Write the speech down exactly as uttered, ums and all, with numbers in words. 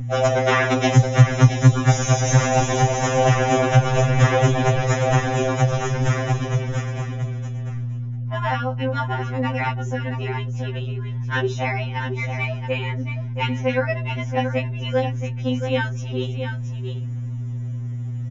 Hello, and welcome to another episode of D-Links T V. I'm Sherry, and I'm here today with Dan, and today we're going to be discussing D-Links P C L T V.